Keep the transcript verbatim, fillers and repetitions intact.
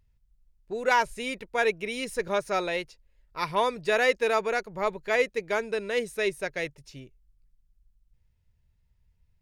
पूरा सीट पर ग्रीस घँसल अछि आ हम जरैत रबरक भभकैत गन्ध नहि सहि सकैत छी।